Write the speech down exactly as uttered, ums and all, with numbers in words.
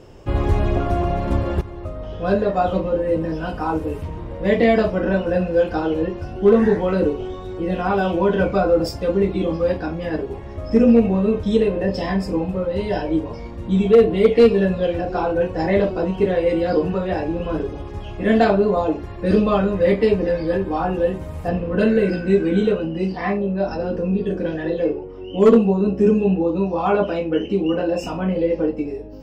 முதல்ல பார்க்க போறது என்னன்னா கால்கள். வேட்டையாடப்படுற விலங்குகள் கால்கள் குழம்பு போல இருக்கும். இதனால ஓடுறப்ப அதோட ஸ்டெபிலிட்டி ரொம்பவே கம்மியா இருக்கும். திரும்பும் போதும் கீழே விட சான்ஸ் ரொம்பவே அதிகம். இதுவே வேட்டை விலங்குகள கால்கள் தரையில பதிக்கிற ஏரியா ரொம்பவே அதிகமா இருக்கும். இரண்டாவது வால். பெரும்பாலும் வேட்டை விலங்குகள் வால்கள் தன் உடல்ல இருந்து வெளியில வந்து ஹேங்கிங்க அதாவது தொங்கிட்டு இருக்கிற நிலையில இருக்கும். ஓடும் போதும் திரும்பும் போதும் வாளை பயன்படுத்தி உடலை சமநிலைப்படுத்திக்குது.